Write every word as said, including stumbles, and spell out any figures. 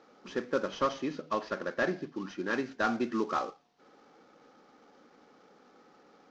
concepte de socis als secretaris i funcionaris d'àmbit local.